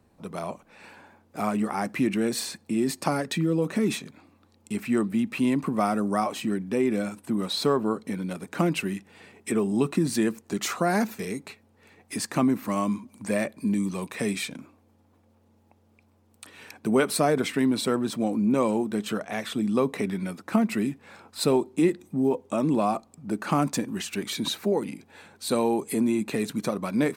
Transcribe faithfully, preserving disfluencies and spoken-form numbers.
about. Uh, your I P address is tied to your location. If your V P N provider routes your data through a server in another country, it'll look as if the traffic is coming from that new location. The website or streaming service won't know that you're actually located in another country, so it will unlock the content restrictions for you. So in the case we talked about Netflix,